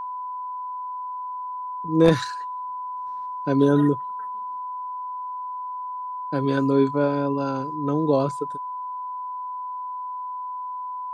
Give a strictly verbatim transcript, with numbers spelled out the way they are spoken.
Né. A minha no a minha noiva ela não gosta ta